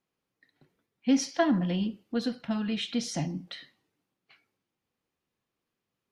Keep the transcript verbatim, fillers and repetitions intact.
His family was of Polish descent.